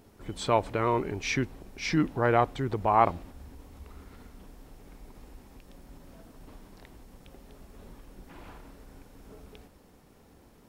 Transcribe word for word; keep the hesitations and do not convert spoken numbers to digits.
itself down and shoot shoot right out through the bottom.